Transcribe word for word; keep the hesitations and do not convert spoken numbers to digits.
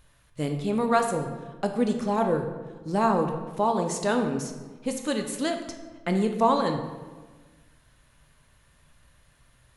Then came a rustle, a gritty clatter, loud, falling stones. His foot had slipped, and he had fallen.